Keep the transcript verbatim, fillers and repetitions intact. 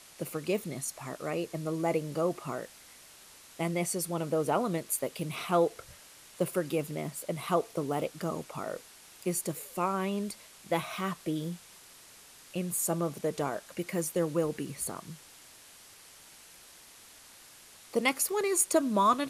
the forgiveness part, right? And the letting go part. And this is one of those elements that can help the forgiveness and help the let it go part, is to find the happy in some of the dark, because there will be some. The next one is to monitor